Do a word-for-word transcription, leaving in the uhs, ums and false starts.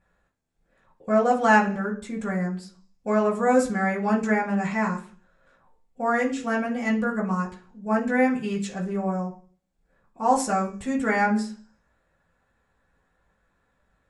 Oil of lavender, two drams. Oil of rosemary, one dram and a half. Orange, lemon, and bergamot, one dram each of the oil. Also, two drams